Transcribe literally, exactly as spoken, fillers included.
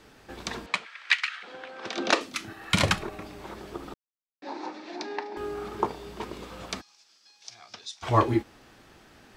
Now this part we